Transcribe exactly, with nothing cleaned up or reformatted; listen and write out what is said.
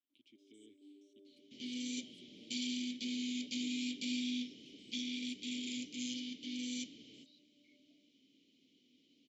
kicsit itt